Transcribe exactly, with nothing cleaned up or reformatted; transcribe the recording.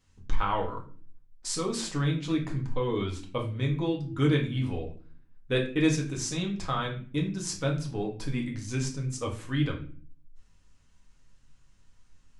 power, so strangely composed of mingled good and evil, that it is at the same time indispensable to the existence of freedom.